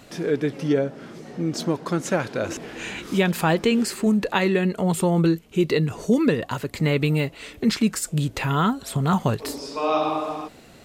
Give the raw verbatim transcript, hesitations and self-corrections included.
dat die ein Konzert ist. Jan Faltings Fund Eilen Ensemble hat ein Hummel auf Knäbinge, ein schlicks Gitarre, so nach Holz.